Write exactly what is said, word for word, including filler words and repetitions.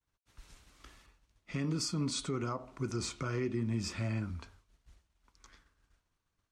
Henderson stood up with a spade in his hand.